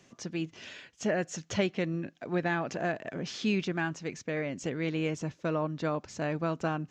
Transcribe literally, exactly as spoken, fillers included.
to be to, to taken without a, a huge amount of experience. It really is a full-on job. So well done.